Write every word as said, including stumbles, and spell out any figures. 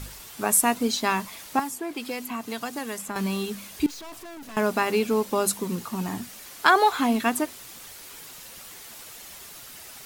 وسط شهر و از سوی دیگه تبلیغات رسانه‌ای پیشرفت این برابری رو بازگو میکنن. اما حقیقت